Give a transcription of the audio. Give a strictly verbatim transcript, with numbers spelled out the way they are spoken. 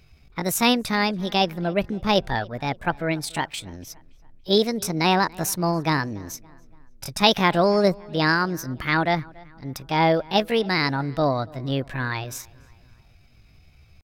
At the same time, he gave them a written paper with their proper instructions, even to nail up the small guns, to take out all the arms and powder, and to go every man on board the new prize.